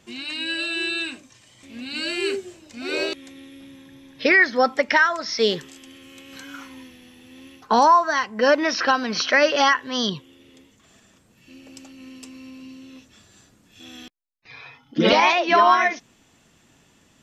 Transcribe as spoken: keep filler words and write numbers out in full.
Here's what the cows see. All that goodness coming straight at me. Get yours!